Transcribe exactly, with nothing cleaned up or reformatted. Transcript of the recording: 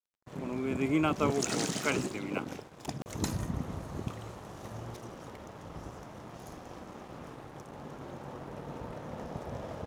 この上で日向ぼっこをしっかりしてみな。